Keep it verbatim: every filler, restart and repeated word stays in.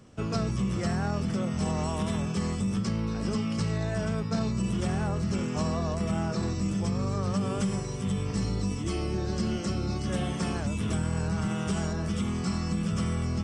About the alcohol, I don't care about the alcohol. I only want you to have